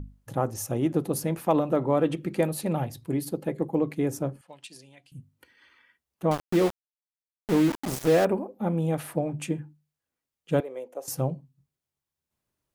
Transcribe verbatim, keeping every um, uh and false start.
Entrada e saída, eu estou sempre falando agora de pequenos sinais, por isso até que eu coloquei essa fontezinha aqui. Então, aqui eu, eu zero a minha fonte de alimentação.